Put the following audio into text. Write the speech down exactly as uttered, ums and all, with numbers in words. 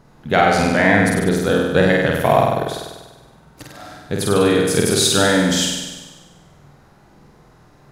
guys in bands because they're, they hate their fathers. It's really, it's, it's a strange